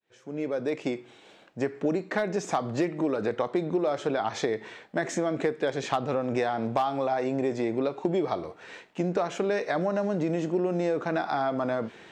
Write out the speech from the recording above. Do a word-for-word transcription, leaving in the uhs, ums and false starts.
শুনি বা দেখি যে পরীক্ষার যে সাবজেক্টগুলো যে টপিকগুলো আসলে আসে ম্যাক্সিমাম ক্ষেত্রে আসে সাধারণ জ্ঞান, বাংলা, ইংরেজি, এগুলো খুবই ভালো, কিন্তু আসলে এমন এমন জিনিসগুলো নিয়ে ওখানে মানে